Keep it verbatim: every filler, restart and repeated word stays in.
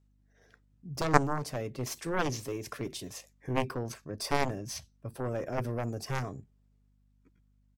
Del Norte destroys these creatures, who he calls "returners", before they overrun the town.